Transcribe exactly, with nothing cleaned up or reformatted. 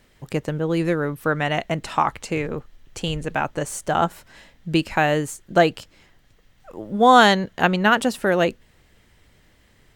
We'll get them to leave the room for a minute and talk to teens about this stuff, because like one, I mean, not just for like